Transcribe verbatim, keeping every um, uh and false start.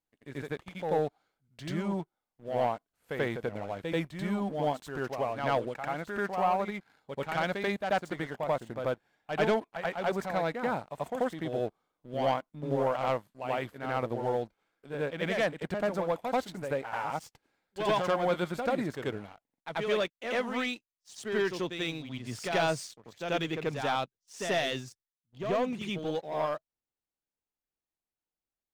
is that people do want faith in their life. They do want spirituality. Now, what kind of spirituality? What kind of faith? That's the bigger question. But I don't. I, I was kind of like, yeah, of course people want more out of life and out of the world. And again, it depends on what questions they asked to determine whether the study is good or not. I feel like every spiritual thing we discuss or study that comes out says young people are